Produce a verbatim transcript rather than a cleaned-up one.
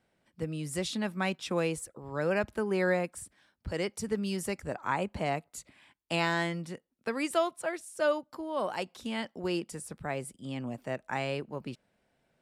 The musician of my choice wrote up the lyrics, put it to the music that I picked, and the results are so cool. I can't wait to surprise Ian with it. I will be